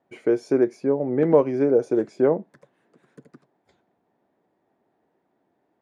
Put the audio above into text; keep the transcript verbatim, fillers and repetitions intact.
Je fais sélection, mémoriser la sélection.